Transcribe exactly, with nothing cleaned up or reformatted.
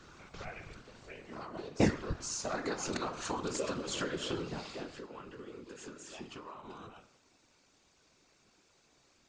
So I guess enough for this demonstration. If you're wondering, this is Futurama.